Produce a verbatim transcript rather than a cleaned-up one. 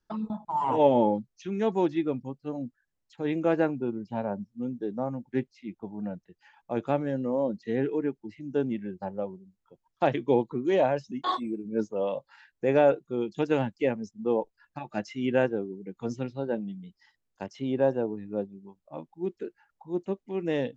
어, 어, 증여보직은 보통 초임 과장들을 잘 안 주는데 나는 그랬지 그분한테. 아, 가면은 제일 어렵고 힘든 일을 달라고 그러니까 아이고 그거야 할 수 있지 그러면서 내가 그 조정할게 하면서 너 하고 같이 일하자고 그래 건설소장님이 같이 일하자고 해가지고 아 그것도 그거 덕분에